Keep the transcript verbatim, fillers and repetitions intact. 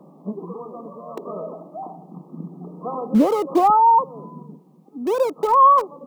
Get it, Chad! Get it, Chad!